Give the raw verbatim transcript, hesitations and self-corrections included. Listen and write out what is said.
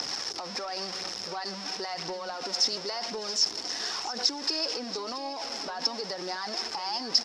of drawing one black ball out of three black balls. और चूँकि इन दोनों बातों के दरमियान एंड